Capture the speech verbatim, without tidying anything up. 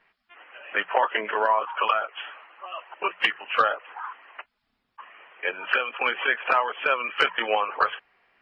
the parking garage collapse with people trapped. And seven twenty-six, Tower seven fifty-one, rescue.